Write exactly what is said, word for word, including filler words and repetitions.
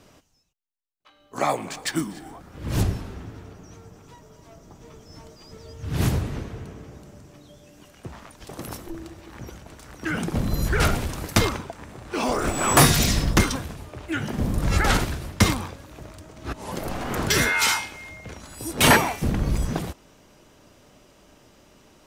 Round two.